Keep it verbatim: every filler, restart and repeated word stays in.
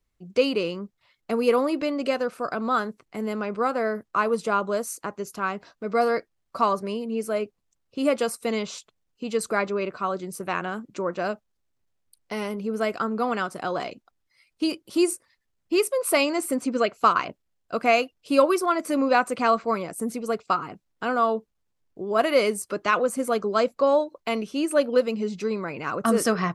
dating, and we had only been together for a month. And then my brother, I was jobless at this time. My brother calls me and he's like, he had just finished, he just graduated college in Savannah, Georgia. And he was like, I'm going out to L A. He he's he's been saying this since he was like five. Okay. He always wanted to move out to California since he was like five. I don't know what it is, but that was his like life goal. And he's like living his dream right now. It's I'm a, so happy